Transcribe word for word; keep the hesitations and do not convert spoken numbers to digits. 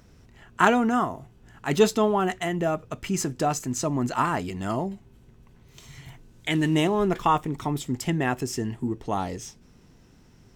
I don't know. I just don't want to end up a piece of dust in someone's eye, you know? And the nail in the coffin comes from Tim Matheson, who replies,